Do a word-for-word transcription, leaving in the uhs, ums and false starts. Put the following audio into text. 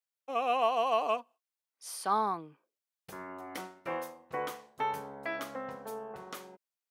Song.